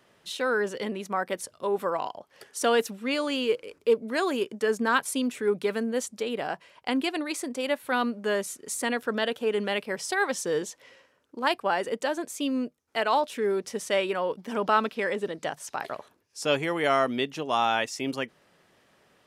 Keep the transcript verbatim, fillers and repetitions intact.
insurers in these markets overall. So it's really, it really does not seem true given this data and given recent data from the Center for Medicaid and Medicare Services. Likewise, it doesn't seem at all true to say, you know, that Obamacare isn't a death spiral. So here we are, mid-July. Seems like